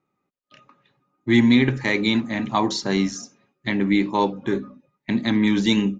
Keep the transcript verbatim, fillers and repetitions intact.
We made Fagin an outsize, and we hoped an amusing